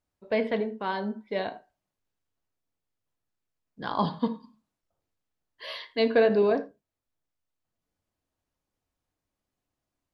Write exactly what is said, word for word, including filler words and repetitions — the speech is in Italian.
Pensa all'infanzia. No, ne hai ancora due?